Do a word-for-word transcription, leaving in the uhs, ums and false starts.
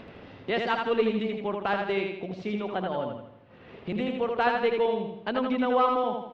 Yes, actually, hindi importante kung sino ka noon. Hindi importante kung anong ginawa mo.